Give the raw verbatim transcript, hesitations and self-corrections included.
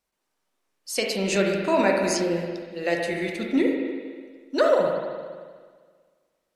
C'est une jolie peau, ma cousine, l'as-tu vue toute nue? Non!